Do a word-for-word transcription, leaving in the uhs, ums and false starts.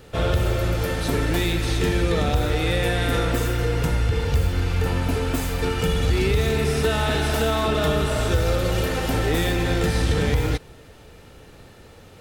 To reach you I am. The inside soul of soul in the strange